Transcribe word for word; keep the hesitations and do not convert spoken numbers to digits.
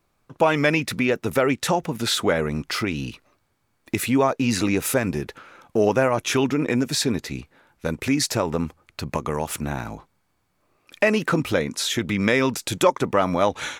by many to be at the very top of the swearing tree. If you are easily offended, or there are children in the vicinity, then please tell them to bugger off now. Any complaints should be mailed to Doctor Bramwell,